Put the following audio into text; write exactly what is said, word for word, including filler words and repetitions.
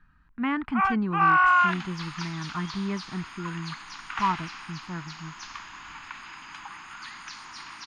Man continually exchanges with man ideas and feelings, products and services.